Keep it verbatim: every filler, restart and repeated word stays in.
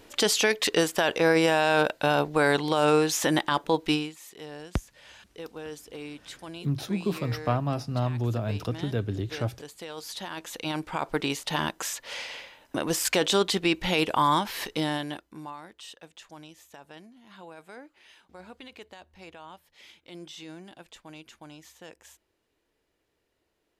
district is that area uh, where Lowe's and Applebee's is. Im Zuge von Sparmaßnahmen wurde ein Drittel der Belegschaft It was scheduled to be paid off in March of twenty-seven. However, we're hoping to get that paid off in June of twenty twenty-six.